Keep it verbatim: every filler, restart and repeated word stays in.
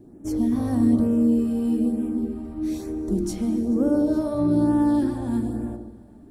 자리 또 채워와